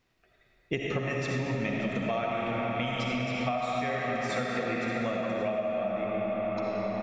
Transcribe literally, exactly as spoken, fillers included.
It permits movement of the body, maintains posture, and circulates blood throughout the body.